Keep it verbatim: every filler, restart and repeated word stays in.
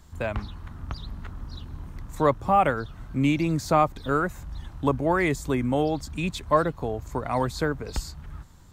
them. For a potter kneading soft earth laboriously molds each article for our service.